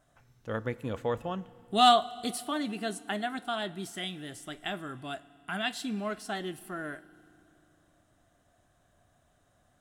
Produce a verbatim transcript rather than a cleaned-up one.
They're making a fourth one? Well, it's funny because I never thought I'd be saying this, like, ever, but I'm actually more excited for